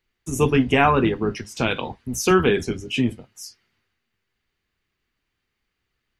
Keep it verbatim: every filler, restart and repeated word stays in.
is the legality of Richard's title and surveys his achievements.